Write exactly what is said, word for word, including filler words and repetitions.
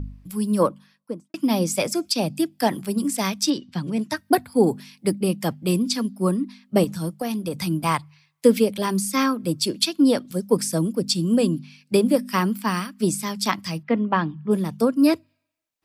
Vui nhộn, quyển sách này sẽ giúp trẻ tiếp cận với những giá trị và nguyên tắc bất hủ được đề cập đến trong cuốn bảy thói quen để thành đạt, từ việc làm sao để chịu trách nhiệm với cuộc sống của chính mình đến việc khám phá vì sao trạng thái cân bằng luôn là tốt nhất.